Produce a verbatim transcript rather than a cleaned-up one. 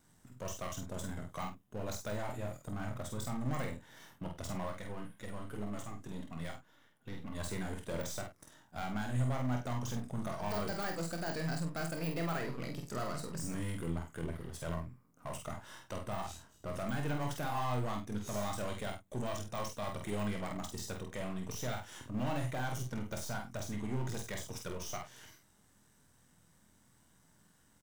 postauksen toisen ehdokkaan puolesta ja, ja tämä ehdokas oli Sanna Marin, mutta samalla kehuin, kehuin kyllä myös Antti Lindtmania, Lindtmania siinä yhteydessä. Ää, mä en ole ihan varma, että onko se kuinka... Totta kai, koska täytyyhän sun päästä niihin demarijuhliinkin tulevaisuudessa. Niin, kyllä, kyllä, kyllä, siellä on hauskaa. Tota, tota, mä en tiedä, onko tämä A Y-Antti nyt tavallaan se oikea kuvaus, että taustaa toki on ja varmasti sitä tukea on niin kuin siellä. Mutta mä oon ehkä ärsyttänyt tässä, tässä niin kuin julkisessa keskustelussa